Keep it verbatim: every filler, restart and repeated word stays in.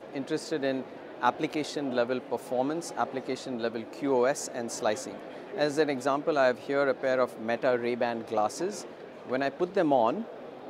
interested in application level performance, application level Q O S and slicing. As an example, I have here a pair of Meta Ray-Ban glasses. When I put them on,